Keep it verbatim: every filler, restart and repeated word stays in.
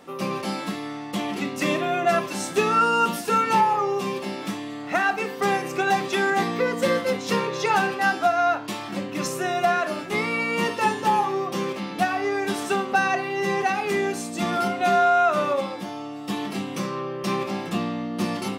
You didn't have to stoop so low. Have your friends collect your records and then change your number. I guess that I don't need that though. Now you're just somebody that I used to know.